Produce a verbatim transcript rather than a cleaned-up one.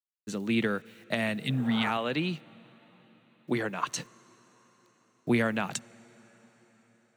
as a leader. And in reality, we are not. We are not.